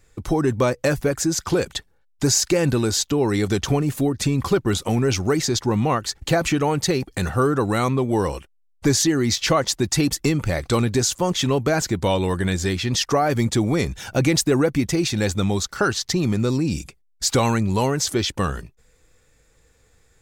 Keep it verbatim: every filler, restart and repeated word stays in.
Reported by F X's Clipped, the scandalous story of the twenty fourteen Clippers owner's racist remarks captured on tape and heard around the world. The series charts the tape's impact on a dysfunctional basketball organization striving to win against their reputation as the most cursed team in the league. Starring Lawrence Fishburne.